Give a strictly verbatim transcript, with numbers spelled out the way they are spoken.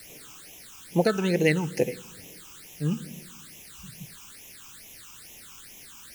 මොකද්ද මේකට දෙන උත්තරේ?